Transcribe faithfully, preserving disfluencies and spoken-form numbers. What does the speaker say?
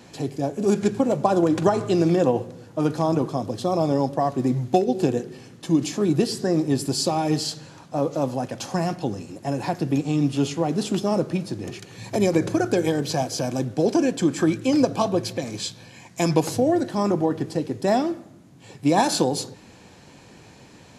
take that. They put it up, by the way, right in the middle of the condo complex, not on their own property. They bolted it to a tree. This thing is the size of, of like a trampoline, and it had to be aimed just right. This was not a pizza dish. And, you know, they put up their Arabsat satellite, bolted it to a tree in the public space, and before the condo board could take it down, the assholes